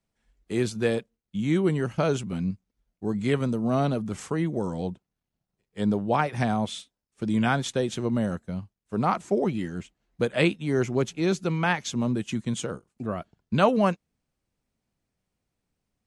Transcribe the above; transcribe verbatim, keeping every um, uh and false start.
is that you and your husband were given the run of the free world in the White House for the United States of America for not four years, but eight years, which is the maximum that you can serve. Right. No one